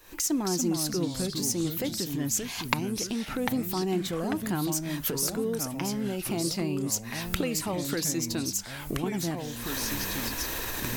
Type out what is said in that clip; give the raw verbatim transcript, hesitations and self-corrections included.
Maximising school purchasing effectiveness and improving financial outcomes for schools and their canteens. Please hold for assistance. One of our